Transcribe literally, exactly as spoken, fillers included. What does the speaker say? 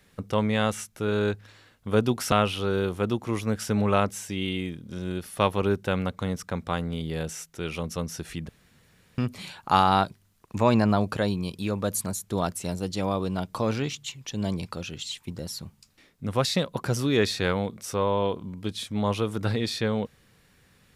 Natomiast według sondaży, według różnych symulacji faworytem na koniec kampanii jest rządzący Fidesz. A wojna na Ukrainie i obecna sytuacja zadziałały na korzyść czy na niekorzyść Fideszu? No właśnie okazuje się, co być może wydaje się